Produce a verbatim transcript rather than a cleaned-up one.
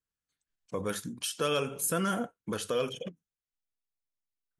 فبشتغل سنة، بشتغل شهر.